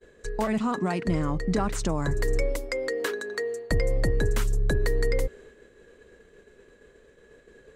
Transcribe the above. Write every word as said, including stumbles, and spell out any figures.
or at hot right now dot store.